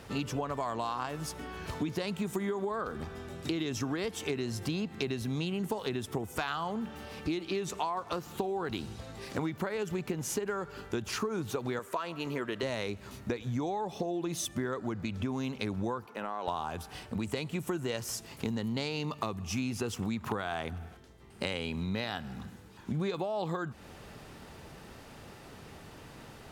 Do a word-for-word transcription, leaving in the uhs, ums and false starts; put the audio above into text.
each one of our lives. We thank you for your word. It is rich, it is deep, it is meaningful, it is profound. It is our authority. And we pray as we consider the truths that we are finding here today, that your Holy Spirit would be doing a work in our lives. And we thank you for this. In the name of Jesus we pray. Amen. We have all heard